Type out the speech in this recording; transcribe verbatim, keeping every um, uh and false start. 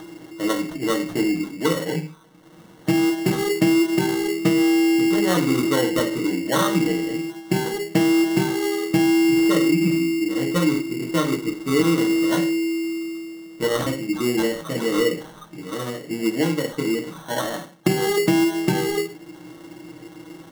and I'm, and I'm saying it well, to come on to resolve back to the one-ball, it's quite easy, you know, if I was, if I was the third on that, then I have to be doing that somewhere else, you know, and you want that to make it higher.